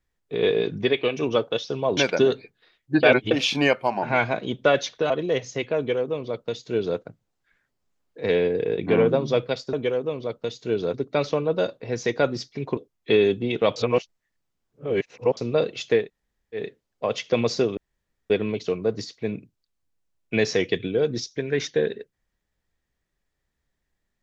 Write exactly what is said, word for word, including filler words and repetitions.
Ee, direkt önce uzaklaştırma Ne demek? çıktı. Bir Ben önce id- işini ha, yapamamış. ha, iddia çıktığı haliyle S K görevden uzaklaştırıyor zaten. Ee, görevden Hmm. uzaklaştırıyor, görevden uzaklaştırıyor zaten. Sonra da H S K disiplin kur- e, bir rapor sonrasında işte e, açıklaması verilmek zorunda. Disipline sevk ediliyor. Disiplinde işte